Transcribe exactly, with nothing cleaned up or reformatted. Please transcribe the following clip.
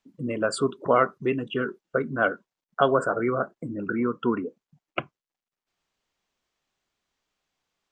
en el Azud Quart Benager Painar, aguas arriba en el río Turia.